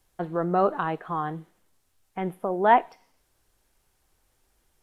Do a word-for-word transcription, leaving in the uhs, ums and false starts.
remote icon and select